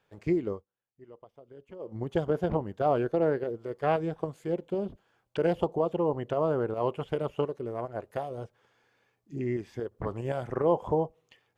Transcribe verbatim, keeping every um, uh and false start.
tranquilo. Y lo pasaba, de hecho, muchas veces vomitaba. Yo creo que de cada diez conciertos, tres o cuatro vomitaba de verdad. Otros era solo que le daban arcadas y se ponía rojo.